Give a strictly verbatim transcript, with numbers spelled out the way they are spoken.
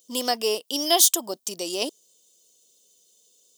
ನಿಮಗೆ ಇನ್ನಷ್ಟು ಗೊತ್ತಿದೆಯೇ?